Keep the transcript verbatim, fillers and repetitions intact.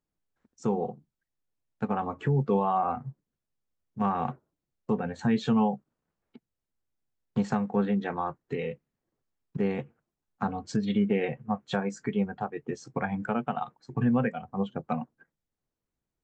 そう。だからまあ京都は、まあ、そうだね、最初のに、三光神社回って、で、あの、辻利で抹茶アイスクリーム食べて、そこら辺からかな。そこら辺までかな。楽しかったの。